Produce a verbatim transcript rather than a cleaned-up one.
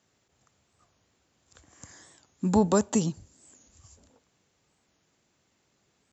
буба ты